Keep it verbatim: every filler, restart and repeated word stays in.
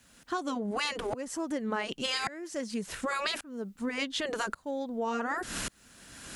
How the wind whistled in my ears as you threw me from the bridge into the cold water.